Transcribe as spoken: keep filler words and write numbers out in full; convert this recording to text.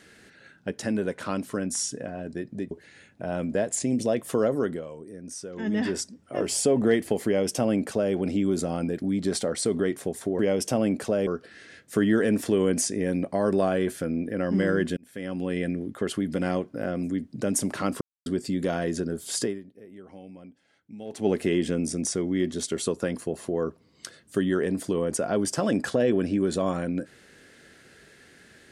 attended a conference uh, that, that um, that seems like forever ago. And so we just are so grateful for you. I was telling Clay when he was on that we just are so grateful for you. I was telling Clay for, for your influence in our life and in our mm-hmm. marriage and family. And of course, we've been out, um, we've done some conferences with you guys and have stayed at your home on multiple occasions. And so we just are so thankful for, for your influence. I was telling Clay when he was on,